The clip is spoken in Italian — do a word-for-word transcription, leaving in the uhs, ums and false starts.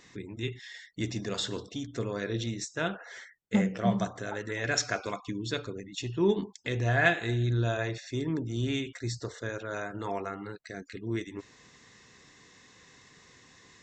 quindi io ti dirò solo titolo e regista, e Ok. però vattene a vedere a scatola chiusa, come dici tu, ed è il, il film di Christopher Nolan, che anche lui è di